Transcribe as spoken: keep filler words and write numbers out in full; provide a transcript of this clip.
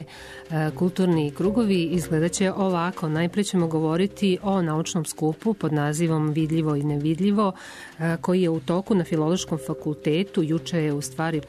Kulturni krugovi izgledat će ovako. Najprije ćemo govoriti o naučnom skupu pod nazivom Vidljivo i nevidljivo, koji je u toku na Filološkom fakultetu. Juče je u stvari